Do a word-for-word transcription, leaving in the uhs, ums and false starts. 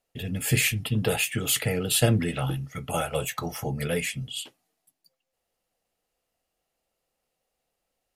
It an efficient industrial-scale assembly line for biological formulations.